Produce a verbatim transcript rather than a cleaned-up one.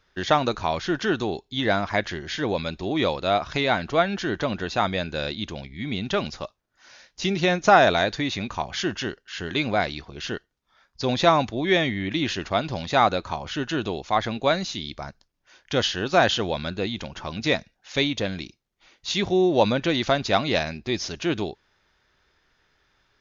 纸上的考试制度依然还只是我们独有的黑暗专制政治下面的一种愚民政策。今天再来推行考试制是另外一回事，总像不愿与历史传统下的考试制度发生关系一般，这实在是我们的一种成见，非真理。惜乎我们这一番讲演对此制度